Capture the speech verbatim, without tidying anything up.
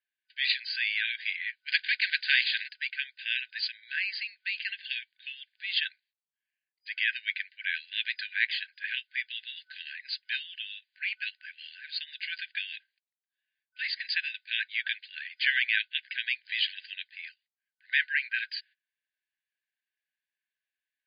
Vision C E O here, with a quick invitation to become part of this amazing beacon of hope called Vision. Together we can put our love into action to help people of all kinds build or rebuild their lives on the truth of God. Please consider the part you can play during our upcoming Vision-a-thon appeal, remembering that